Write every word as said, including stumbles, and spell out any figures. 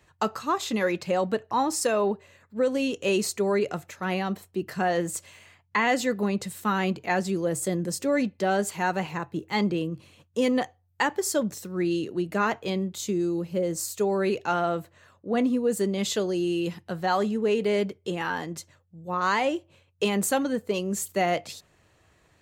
a cautionary tale, but also really a story of triumph, because as you're going to find as you listen, the story does have a happy ending. In episode three, we got into his story of when he was initially evaluated and why, and some of the things that